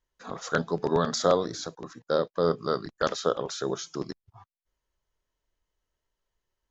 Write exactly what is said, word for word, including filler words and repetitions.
El francoprovençal i s'aprofità per dedicar-se al seu estudi.